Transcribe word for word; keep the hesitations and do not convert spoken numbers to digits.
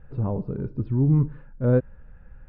zu Hause ist. Das Room äh,